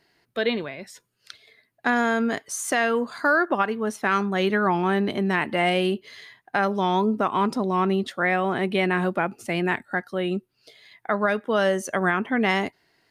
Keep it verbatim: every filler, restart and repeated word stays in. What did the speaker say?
But anyways. Um, so her body was found later on in that day along the Ontelaunee Trail. Again, I hope I'm saying that correctly. A rope was around her neck.